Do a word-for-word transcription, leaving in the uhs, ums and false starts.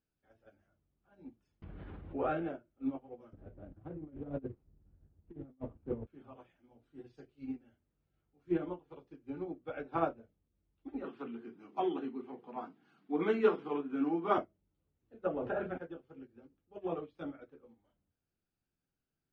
أنت وأنا المفروض نبحث عنها. هذه مجالس فيها مغفرة وفيها رحمة وفيها سكينة وفيها مغفرة الذنوب. بعد هذا من يغفر لك الذنوب؟ الله يقول في القرآن ومن يغفر الذنوب إلا الله. تعرف أحد يغفر لك ذنب؟ والله لو اجتمعت الأمة